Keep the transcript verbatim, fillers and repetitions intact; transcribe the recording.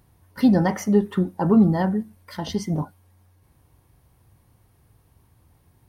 Pris d'un accès de toux abominable, crachait ses dents.